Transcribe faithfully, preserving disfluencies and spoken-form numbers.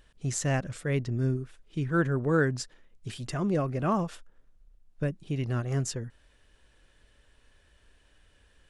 He sat afraid to move. He heard her words, "If you tell me, I'll get off." But he did not answer.